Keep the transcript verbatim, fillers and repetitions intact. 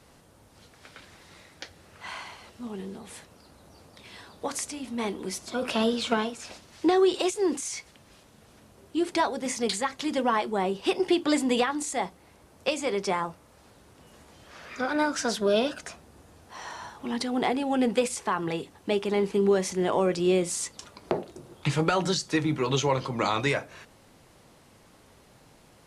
Morning, love. What Steve meant was to... OK, he's right. No, he isn't. You've dealt with this in exactly the right way. Hitting people isn't the answer. Is it, Adele? Nothing else has worked. Well, I don't want anyone in this family making anything worse than it already is. If Imelda's divvy brothers want to come round here,